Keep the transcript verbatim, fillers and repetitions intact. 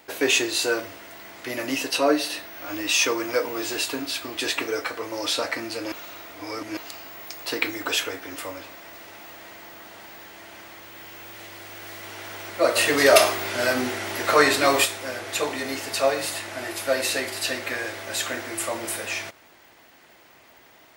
The fish is um, being anaesthetised and is showing little resistance. We'll just give it a couple more seconds and then we'll take a mucus scraping from it. Right, here we are. Um, the koi is now uh, totally anaesthetised and it's very safe to take a, a scraping from the fish.